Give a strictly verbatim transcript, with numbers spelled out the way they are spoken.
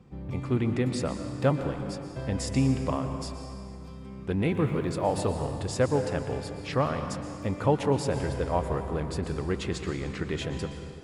including dim sum, dumplings, and steamed buns. The neighborhood is also home to several temples, shrines, and cultural centers that offer a glimpse into the rich history and traditions of